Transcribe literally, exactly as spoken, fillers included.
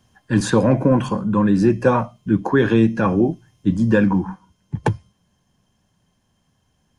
Elle se rencontre dans les États de Querétaro et d'Hidalgo.